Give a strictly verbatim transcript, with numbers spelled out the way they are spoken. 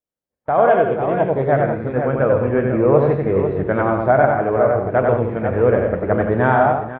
Hasta ahora lo que tenemos que es la rendición de cuentas dos mil veintidós es que se plan avanzar a lograr completar dos millones de dólares, prácticamente nada.